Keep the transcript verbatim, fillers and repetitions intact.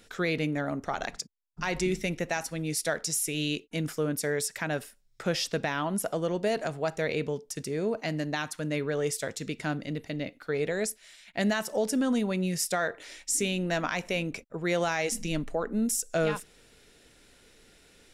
creating their own product. I do think that that's when you start to see influencers kind of push the bounds a little bit of what they're able to do. And then that's when they really start to become independent creators. And that's ultimately when you start seeing them, I think, realize the importance of yeah.